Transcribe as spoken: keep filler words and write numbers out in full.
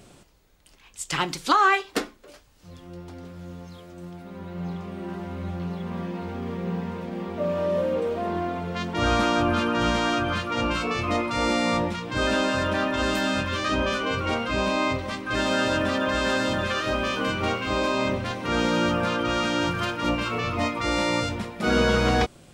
It's time to fly.